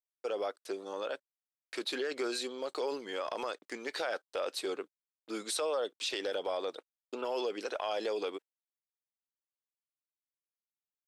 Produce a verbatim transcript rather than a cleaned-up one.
baktığın olarak kötülüğe göz yummak olmuyor ama günlük hayatta atıyorum duygusal olarak bir şeylere bağlanıp bu ne olabilir? Aile olabilir.